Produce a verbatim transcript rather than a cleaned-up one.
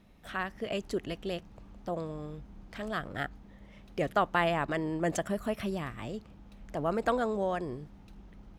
ค่ะคือไอ้จุดเล็กๆตรงข้างหลังอะเดี๋ยวต่อไปอะมันมันจะค่อยๆขยายแต่ว่าไม่ต้องกังวล